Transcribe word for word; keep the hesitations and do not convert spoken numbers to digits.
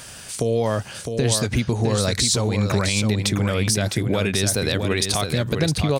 For, for there's the people who are like so ingrained, like so into ingrained know exactly into what it is that everybody's talking about, but then people